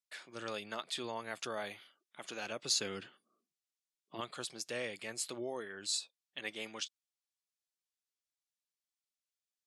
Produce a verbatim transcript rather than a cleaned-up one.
literally not too long after I after that episode, on Christmas Day against the Warriors, in a game which